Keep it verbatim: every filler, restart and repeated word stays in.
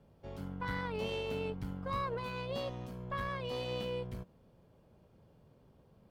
ぱいごめんいっぱい